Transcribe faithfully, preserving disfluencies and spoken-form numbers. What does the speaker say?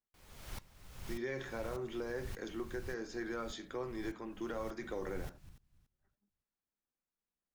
Nire jaraunsleek ez lukete ezer irabaziko nire kontura hortik aurrera.